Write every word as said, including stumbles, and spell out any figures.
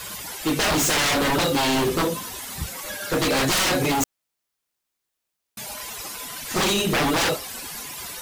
kita bisa download di YouTube, ketik aja Green free download